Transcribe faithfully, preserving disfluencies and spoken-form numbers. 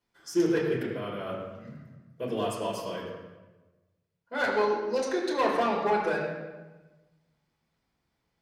See what they think about uh, about the last boss fight. All right, well, let's get to our final point then.